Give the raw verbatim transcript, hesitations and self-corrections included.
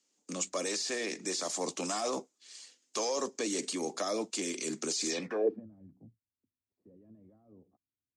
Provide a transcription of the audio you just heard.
Nos parece desafortunado, torpe y equivocado que el presidente de FENALCO se haya negado